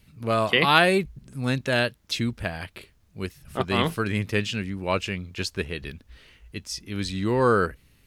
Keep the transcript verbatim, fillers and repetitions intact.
Well, okay. I lent that two pack with for uh-huh. the for the intention of you watching just the hidden. It's it was your